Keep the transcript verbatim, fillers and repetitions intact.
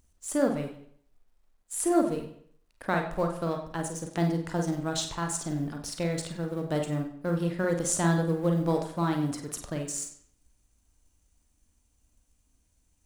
"Sylvie! Sylvie!" cried poor Philip as his offended cousin rushed past him and upstairs to her little bedroom, where he heard the sound of the wooden bolt flying into its place.